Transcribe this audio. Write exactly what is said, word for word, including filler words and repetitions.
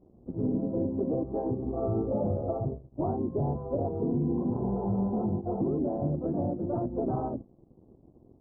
One cat, who never, never touched an art.